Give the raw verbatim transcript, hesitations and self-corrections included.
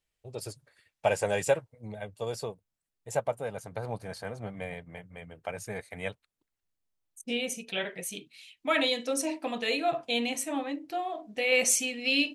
Entonces, para estandarizar mm, eh, todo eso, esa parte de las empresas multinacionales me, me, me, me me parece genial. Sí, sí, claro que sí. Bueno, y entonces, como te digo, en ese momento decidí